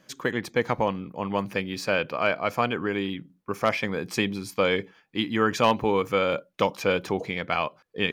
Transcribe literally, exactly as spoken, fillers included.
Just quickly to pick up on on one thing you said, I, I find it really refreshing that it seems as though your example of a doctor talking about